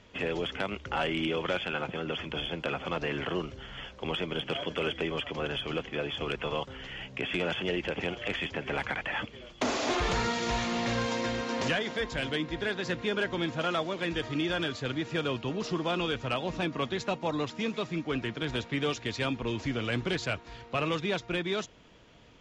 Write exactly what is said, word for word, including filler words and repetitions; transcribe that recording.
De Huesca hay obras en la Nacional doscientos sesenta en la zona del Run. Como siempre en estos puntos les pedimos que moderen su velocidad y sobre todo que sigan la señalización existente en la carretera. Ya hay fecha, el veintitrés de septiembre comenzará la huelga indefinida en el servicio de autobús urbano de Zaragoza en protesta por los ciento cincuenta y tres despidos que se han producido en la empresa. Para los días previos